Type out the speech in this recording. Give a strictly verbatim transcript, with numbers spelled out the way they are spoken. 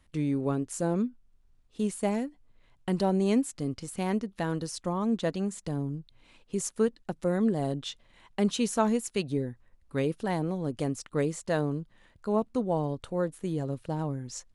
"Do you want some?" he said, and on the instant his hand had found a strong jutting stone, his foot a firm ledge, and she saw his figure, grey flannel against grey stone, go up the wall towards the yellow flowers.